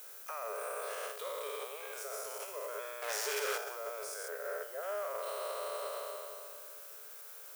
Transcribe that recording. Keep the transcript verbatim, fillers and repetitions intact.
Ale Doni zastąpiłaby niezwykle popularny serial. Ja...